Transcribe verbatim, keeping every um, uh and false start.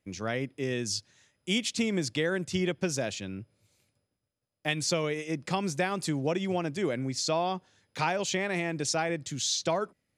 right, is each team is guaranteed a possession. And so it, it comes down to what do you want to do? And we saw Kyle Shanahan decided to start